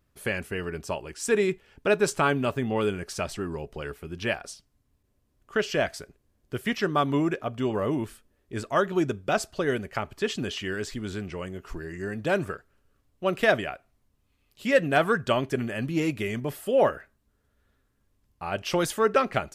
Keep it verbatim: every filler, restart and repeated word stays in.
fan favorite in Salt Lake City, but at this time nothing more than an accessory role player for the Jazz. Chris Jackson. The future Mahmoud Abdul-Rauf is arguably the best player in the competition this year as he was enjoying a career year in Denver. One caveat. He had never dunked in an N B A game before. Odd choice for a dunk contest.